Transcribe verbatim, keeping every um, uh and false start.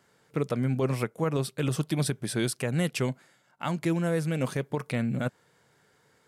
pero también buenos recuerdos en los últimos episodios que han hecho, aunque una vez me enojé porque no